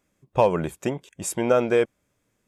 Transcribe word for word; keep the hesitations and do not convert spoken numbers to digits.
powerlifting. İsminden de